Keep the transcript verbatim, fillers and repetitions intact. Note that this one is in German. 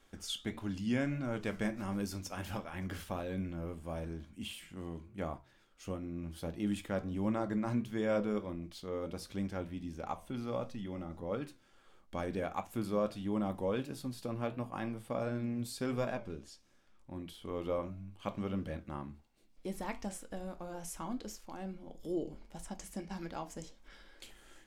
Jetzt spekulieren, der Bandname ist uns einfach eingefallen, weil ich ja schon seit Ewigkeiten Jona genannt werde und das klingt halt wie diese Apfelsorte Jona Gold. Bei der Apfelsorte Jona Gold ist uns dann halt noch eingefallen Silver Apples und da hatten wir den Bandnamen. Ihr sagt, dass äh, euer Sound ist vor allem roh. Was hat es denn damit auf sich?